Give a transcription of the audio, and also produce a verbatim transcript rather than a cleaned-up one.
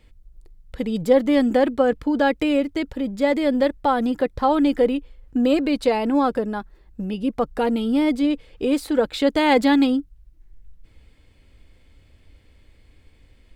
Freezer दे अंदर बर्फु दा ढेर ते फ्रिज्जै दे अंदर पानी कट्ठा होने करी में बेचैन होआ करनां, मिगी पक्का नेईं ऐ जे एह् सुरक्षत ऐ जां नेईं।